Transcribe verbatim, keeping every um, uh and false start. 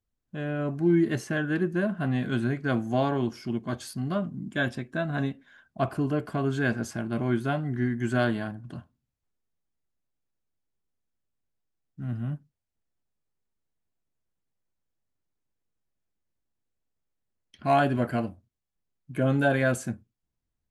E, bu eserleri de hani özellikle varoluşçuluk açısından gerçekten hani akılda kalıcı eserler. O yüzden gü- güzel yani bu da. Hı hı. Haydi bakalım. Gönder gelsin.